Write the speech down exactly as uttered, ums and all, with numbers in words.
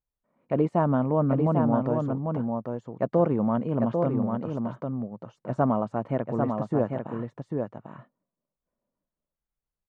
ja lisäämään luonnon monimuotoisuutta, monimuotoisuutta ja torjumaan ilmastonmuutosta, ja, ilmastonmuutosta. ja samalla saat herkullista, samalla syötävää. herkullista syötävää.